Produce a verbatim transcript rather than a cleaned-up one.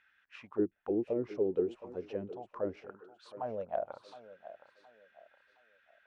She gripped both our shoulders with a gentle pressure, smiling at us.